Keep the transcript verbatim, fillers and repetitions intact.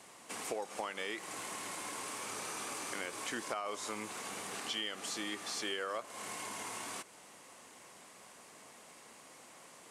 four point eight in a two thousand G M C Sierra.